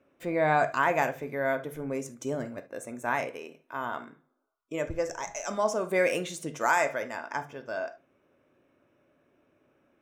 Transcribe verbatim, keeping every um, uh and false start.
figure out, I got to figure out different ways of dealing with this anxiety. Um, you know, because I, I'm also very anxious to drive right now after the